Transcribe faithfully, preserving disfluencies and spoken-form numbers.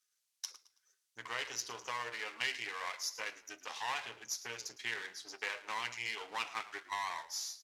The greatest authority on meteorites stated that the height of its first appearance was about ninety or one hundred miles.